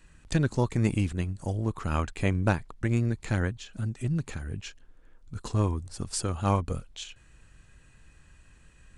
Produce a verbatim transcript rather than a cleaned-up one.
Ten o'clock in the evening all the crowd came back, bringing the carriage, and in the carriage the clothes of Sir Hawerburch.